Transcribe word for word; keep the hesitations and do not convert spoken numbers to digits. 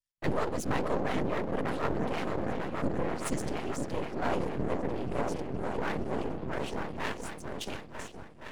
And what was Michael Lanyard but a common gambler who persisted in state life and liberty against him blindly, harshly, past chance?